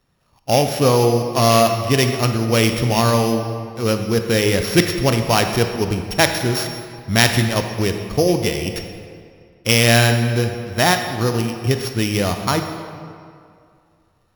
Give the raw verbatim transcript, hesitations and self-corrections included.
Also uh, getting underway tomorrow uh, with a, a six twenty-five tip will be Texas matching up with Colgate. And that really hits the uh, high